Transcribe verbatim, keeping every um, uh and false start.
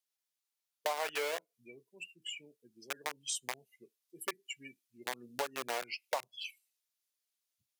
Par ailleurs, des reconstructions et des agrandissements furent effectués durant le Moyen Âge tardif.